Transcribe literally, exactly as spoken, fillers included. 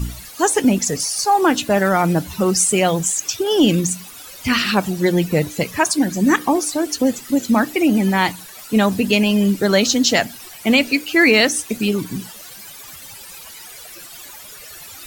Plus, it makes it so much better on the post-sales teams to have really good fit customers. And that all starts with, with marketing in that, you know, beginning relationship. And if you're curious, if you